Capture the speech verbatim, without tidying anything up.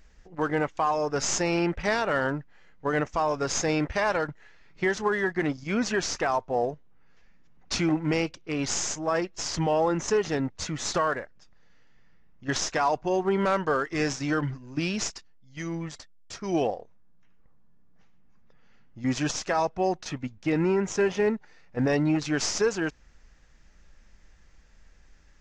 we're going to follow the same pattern. We're going to follow the same pattern. Here's where you're going to use your scalpel to make a slight small incision to start it. Your scalpel, remember, is your least used tool. Use your scalpel to begin the incision, and then use your scissors